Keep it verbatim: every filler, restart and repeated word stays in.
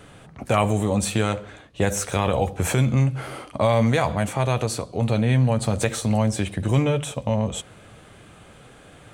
da wo wir uns hier jetzt gerade auch befinden. Ähm, ja, mein Vater hat das Unternehmen neunzehnhundertsechsundneunzig gegründet. Äh,